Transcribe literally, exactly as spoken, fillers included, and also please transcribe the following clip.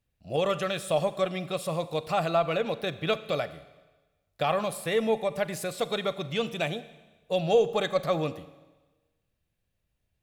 ମୋର ଜଣେ ସହକର୍ମୀଙ୍କ ସହ କଥା ହେଲା ବେଳେ ମୋତେ ବିରକ୍ତ ଲାଗେ, କାରଣ ସେ ମୋ କଥାଟି ଶେଷ କରିବାକୁ ଦିଅନ୍ତି ନାହିଁ ଓ ମୋ ଉପରେ କଥା ହୁଅନ୍ତି।